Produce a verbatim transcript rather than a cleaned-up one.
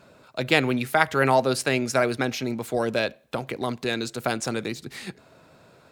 again, when you factor in all those things that I was mentioning before that don't get lumped in as defense entities,